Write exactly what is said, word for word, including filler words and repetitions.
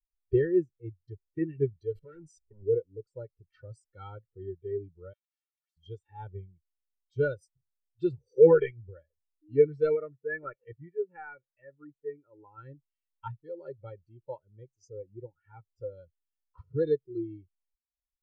There is a definitive difference in what it looks like to trust God for your daily bread, just having, just, just hoarding bread. You understand what I'm saying? Like, if you just have everything aligned, I feel like by default, it makes it so that you don't have to critically